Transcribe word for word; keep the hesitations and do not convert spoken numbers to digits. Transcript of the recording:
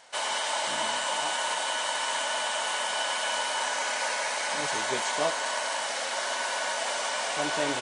This is good stuff. Sometimes